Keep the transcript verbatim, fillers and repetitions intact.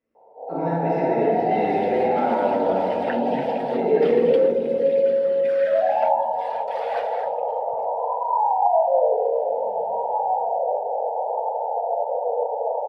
Como una especie de de reino común, eh